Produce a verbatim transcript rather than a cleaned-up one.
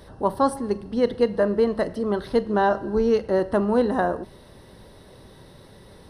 وفصل كبير جدا بين تقديم الخدمة وتمويلها.